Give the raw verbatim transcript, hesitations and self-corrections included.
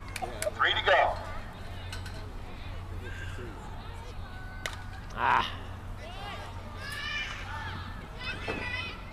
Three to go. Ah.